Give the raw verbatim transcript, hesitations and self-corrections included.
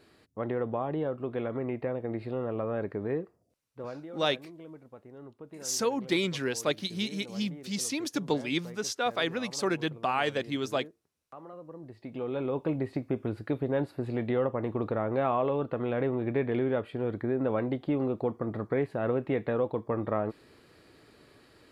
வண்டியோட பாடி அவுட்லுக் எல்லாமே நீட்டான கண்டிஷன்ல நல்லா தான் இருக்குது. Like so dangerous. Like he he he he seems to believe this stuff. I really sort of did buy that he was like Ramanathapuram டிஸ்ட்ரிக்ட்ல உள்ள லோக்கல் டிஸ்ட்ரிக்ட் பீப்புள்ஸ்க்கு ஃபினான்ஸ் ஃபெசிலிட்டியோட பண்ணி கொடுக்குறாங்க. ஆல் ஓவர் தமிழ்நாடு உங்ககிட்ட டெலிவரி ஆப்ஷனும் இருக்குது. இந்த வண்டிக்கு இவங்க கோட் பண்ணுற ப்ரைஸ் அறுபத்தி எட்டாயிரம் ரூபா கோட் பண்ணுறாங்க.